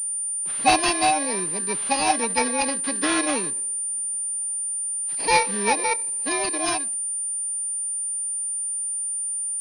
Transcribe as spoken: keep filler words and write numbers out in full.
seven nannies and decided they wanted to be me. Screw you, who would want